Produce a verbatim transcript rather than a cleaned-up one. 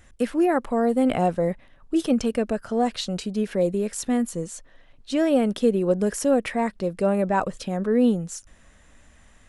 If we are poorer than ever, we can take up a collection to defray the expenses. Julia and Kitty would look so attractive going about with tambourines.